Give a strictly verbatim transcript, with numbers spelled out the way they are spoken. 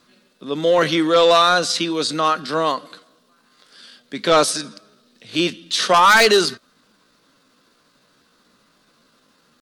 the more he realized he was not drunk. Because he tried his